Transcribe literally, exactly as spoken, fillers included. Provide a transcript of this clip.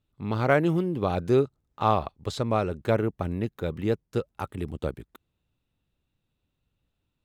مہارِنہِ ہُنٛد وعدٕ، آ بہٕ سمبھالہٕ گھرٕ پننہِ قٲبلیت تہٕ عقلہِ مُطٲبِق۔